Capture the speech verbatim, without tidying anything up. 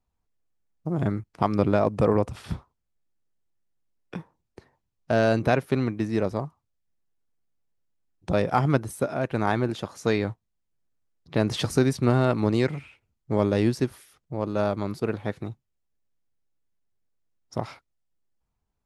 تمام، الحمد لله، قدر ولطف. آه، انت عارف فيلم الجزيرة صح؟ طيب، احمد السقا كان عامل شخصية. كانت الشخصية دي اسمها منير ولا يوسف ولا منصور الحفني؟ صح.